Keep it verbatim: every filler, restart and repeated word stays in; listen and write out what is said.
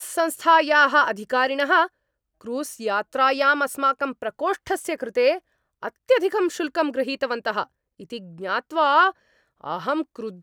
बस्संस्थायाः अधिकारिणः क्रूस्यात्रायाम् अस्माकं प्रकोष्ठस्य कृते अत्यधिकं शुल्कं गृहीतवन्तः इति ज्ञात्वा अहं क्रुद्धः।